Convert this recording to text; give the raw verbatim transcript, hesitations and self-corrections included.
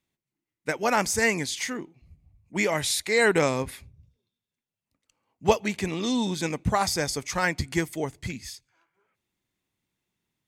that what I'm saying is true. We are scared of what we can lose in the process of trying to give forth peace.